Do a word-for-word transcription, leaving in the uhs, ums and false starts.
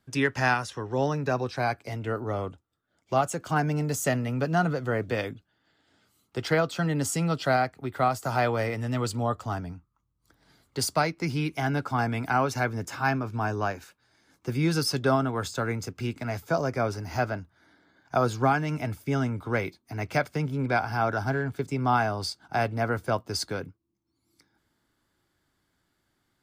Deer Pass were rolling double track and dirt road. Lots of climbing and descending, but none of it very big. The trail turned into single track, we crossed the highway, and then there was more climbing. Despite the heat and the climbing, I was having the time of my life. The views of Sedona were starting to peak, and I felt like I was in heaven. I was running and feeling great, and I kept thinking about how at one hundred fifty miles, I had never felt this good.